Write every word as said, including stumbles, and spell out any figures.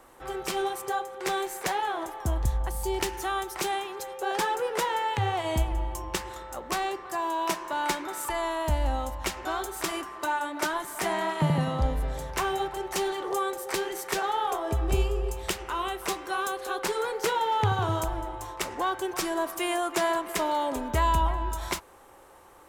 Until I stop myself, but I see the times change, but I remain. I wake up by myself, fall asleep by myself. I walk until it wants to destroy me. I forgot how to enjoy. I walk until I feel that I'm falling down.